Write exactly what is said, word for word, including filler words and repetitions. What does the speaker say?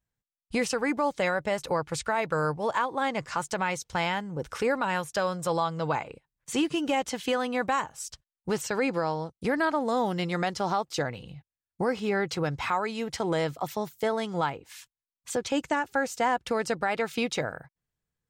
Your Cerebral therapist or prescriber will outline a customized plan with clear milestones along the way, so you can get to feeling your best. With Cerebral, you're not alone in your mental health journey. We're here to empower you to live a fulfilling life. So take that first step towards a brighter future.